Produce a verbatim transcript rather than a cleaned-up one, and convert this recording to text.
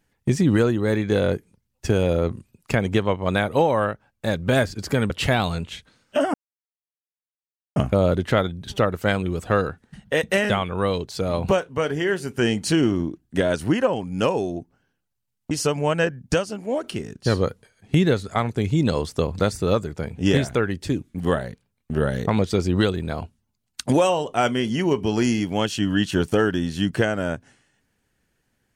Is he really ready to to kind of give up on that? Or at best, it's going to be a challenge uh, uh, to try to start a family with her and, and, down the road. So, but but here's the thing, too, guys. We don't know he's someone that doesn't want kids. Yeah, but he doesn't. I don't think he knows, though. That's the other thing. Yeah. He's thirty-two. Right, right. How much does he really know? Well, I mean, you would believe once you reach your thirties, you kind of